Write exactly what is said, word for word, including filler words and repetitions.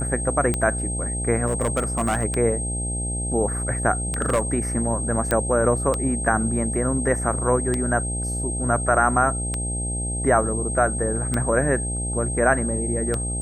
perfecto para Itachi, pues, que es otro personaje que uf, está rotísimo, demasiado poderoso y también tiene un desarrollo y una, una trama diablo brutal, de las mejores de cualquier anime, diría yo.